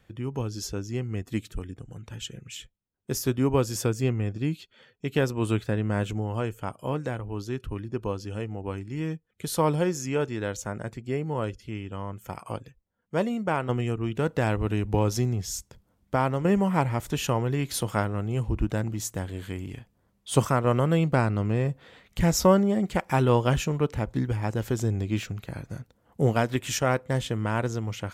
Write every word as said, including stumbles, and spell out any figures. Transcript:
استودیو بازیسازی مدریک تولید و منتشر میشه. استودیو بازیسازی مدریک یکی از بزرگترین مجموعه‌های فعال در حوزه تولید بازی‌های موبایلیه که سالهای زیادی در صنعت گیم و آیتی ایران فعاله. ولی این برنامه یا رویداد درباره بازی نیست. برنامه ما هر هفته شامل یک سخنرانی حدوداً بیست دقیقه‌ایه. سخنرانان این برنامه کسانی هستند که علاقه‌شون رو تبدیل به هدف زندگیشون کردن. اونقدری که شاید نشه مرز مشخص